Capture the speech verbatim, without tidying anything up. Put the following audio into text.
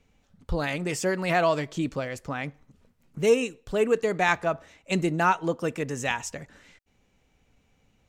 playing. They certainly had all their key players playing. They played with their backup and did not look like a disaster.